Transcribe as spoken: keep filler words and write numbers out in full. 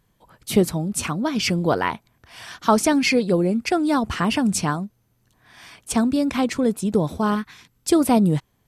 却从墙外伸过来，好像是有人正要爬上墙。墙边开出了几朵花，就在女